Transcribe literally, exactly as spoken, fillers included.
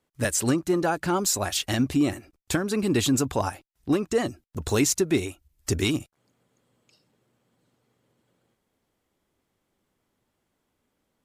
That's linkedin.com slash MPN. Terms and conditions apply. LinkedIn, the place to be, to be.